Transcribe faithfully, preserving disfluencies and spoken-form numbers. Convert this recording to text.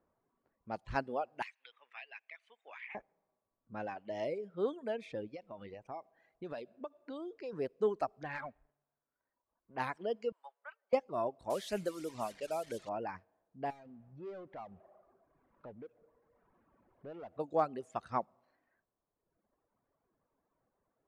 Mà thanh quả đạt được không phải là các phước quả, mà là để hướng đến sự giác ngộ và giải thoát. Như vậy bất cứ cái việc tu tập nào đạt đến cái mục đích giác ngộ khỏi sanh tử luân hồi, cái đó được gọi là đang gieo trồng công đức. Đó là cơ quan để Phật học